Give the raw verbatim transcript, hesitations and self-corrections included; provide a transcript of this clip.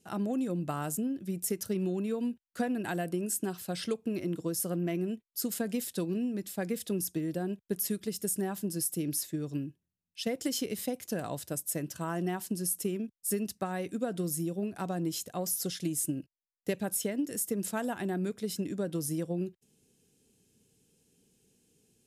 Ammoniumbasen wie Cetrimonium können allerdings nach Verschlucken in größeren Mengen zu Vergiftungen mit Vergiftungsbildern bezüglich des Nervensystems führen. Schädliche Effekte auf das Zentralnervensystem sind bei Überdosierung aber nicht auszuschließen. Der Patient ist im Falle einer möglichen Überdosierung